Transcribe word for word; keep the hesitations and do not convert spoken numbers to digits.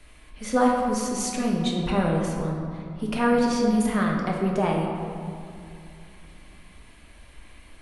His life was a strange and perilous one. He carried it in his hand every day.